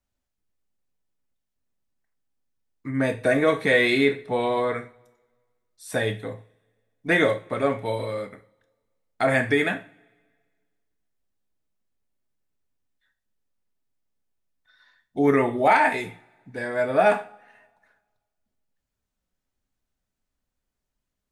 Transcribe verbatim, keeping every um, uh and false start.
Me tengo que ir por Seiko. Digo, perdón, por Argentina. Uruguay, de verdad.